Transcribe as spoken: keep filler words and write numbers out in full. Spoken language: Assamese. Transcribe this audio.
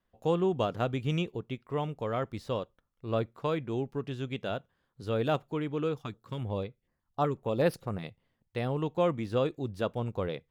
সকলো বাধা-বিঘিনি অতিক্ৰম কৰাৰ পিছত লক্ষ্যই দৌৰ প্ৰতিযোগিতাত জয়লাভ কৰিবলৈ সক্ষম হয় আৰু কলেজখনে তেওঁলোকৰ বিজয় উদযাপন কৰে।